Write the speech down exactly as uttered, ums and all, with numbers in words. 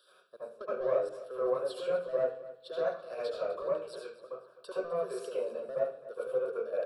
And what it was, everyone was struck that Jack Hedgehog went to took off his skin and met the foot of the bed.